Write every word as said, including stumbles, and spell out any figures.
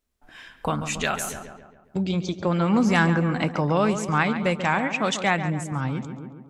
konuşacağız. Bugünkü konuğumuz yangın ekoloğu İsmail Beker. Hoş geldin İsmail.